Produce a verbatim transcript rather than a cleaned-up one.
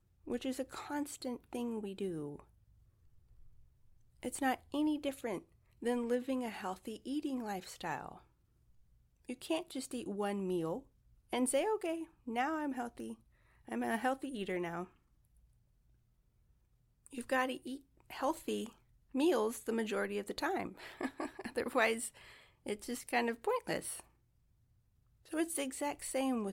which is a constant thing we do. It's not any different than living a healthy eating lifestyle. You can't just eat one meal and say, okay, now I'm healthy. I'm a healthy eater now. You've got to eat healthy meals the majority of the time. Otherwise, it's just kind of pointless. So it's the exact same with